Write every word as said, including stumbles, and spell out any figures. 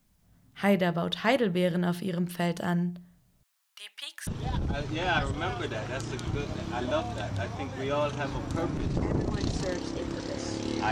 Haida baut Heidelbeeren auf ihrem Feld an. Die Peaks. Yeah, yeah, I remember that. That's a good. I love that. I think we all have a purpose. Everyone serves in the best.